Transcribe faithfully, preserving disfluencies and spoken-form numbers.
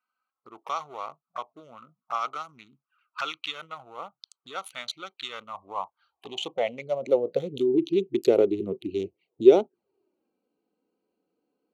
रुका हुआ, अपूर्ण, आगामी, हल किया न हुआ या फैसला किया न हुआ। तो दोस्तों पेंडिंग का मतलब होता है जो भी चीज विचाराधीन होती है या